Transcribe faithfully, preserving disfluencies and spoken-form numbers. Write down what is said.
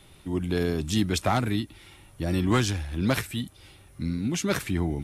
والجي باش تعري يعني الوجه المخفي مش مخفي هو